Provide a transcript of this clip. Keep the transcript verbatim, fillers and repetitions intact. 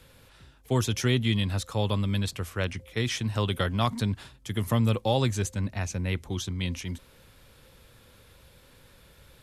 Forza Trade Union has called on the Minister for Education, Hildegard Naughton, to confirm that all existing S N A posts in mainstream